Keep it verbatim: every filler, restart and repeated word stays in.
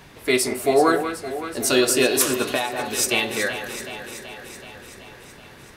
facing forward, and so you'll see that this is the back of the stand here.